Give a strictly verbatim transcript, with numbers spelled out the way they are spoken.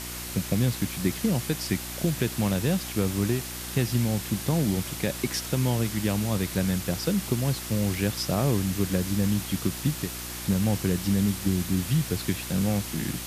je comprends bien ce que tu décris. En fait, c'est complètement l'inverse. Tu vas voler quasiment tout le temps, ou en tout cas extrêmement régulièrement avec la même personne. Comment est-ce qu'on gère ça au niveau de la dynamique du cockpit et finalement un peu la dynamique de, de vie, parce que finalement tu